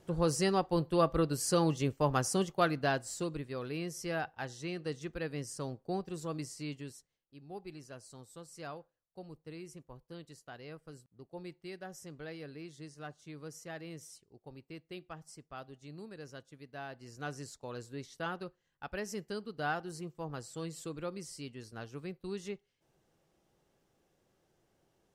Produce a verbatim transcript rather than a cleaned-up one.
Roseno apontou a produção de informação de qualidade sobre violência, agenda de prevenção contra os homicídios e mobilização social como três importantes tarefas do Comitê da Assembleia Legislativa Cearense. O comitê tem participado de inúmeras atividades nas escolas do Estado, apresentando dados e informações sobre homicídios na juventude